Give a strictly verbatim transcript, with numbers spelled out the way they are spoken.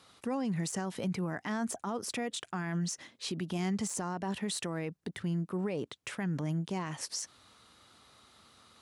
Throwing herself into her aunt's outstretched arms, she began to sob out her story between great, trembling gasps.